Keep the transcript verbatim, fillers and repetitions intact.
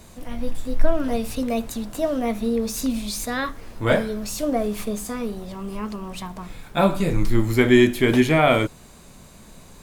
Avec l'école, on avait fait une activité, on avait aussi vu ça. Ouais. Et aussi, on avait fait ça et j'en ai un dans mon jardin. Ah ok, donc vous avez, tu as déjà...